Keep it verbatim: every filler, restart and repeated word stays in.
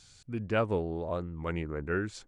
The devil on moneylenders.